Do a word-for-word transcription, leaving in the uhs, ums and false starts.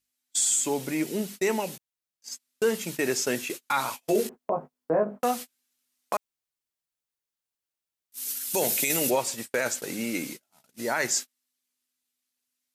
sobre um tema bastante interessante, a roupa certa. Bom, quem não gosta de festa, e aliás,